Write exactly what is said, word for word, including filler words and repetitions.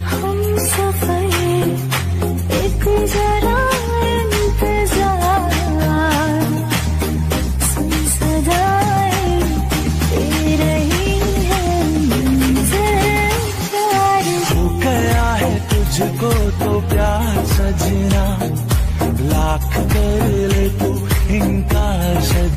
हम सफर एक जरा इंतजार, सुन सदाएं दे रही है मंज़िल प्यार। हो गया है तुझको तो प्यार सजना, लाख कर ले तू इनकार सजना।